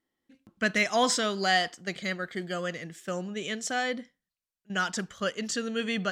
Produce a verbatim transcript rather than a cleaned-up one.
but they also let the camera crew go in and film the inside, not to put into the movie, but